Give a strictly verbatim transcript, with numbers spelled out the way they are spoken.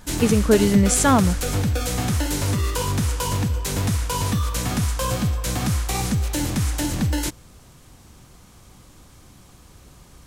is included in this sum.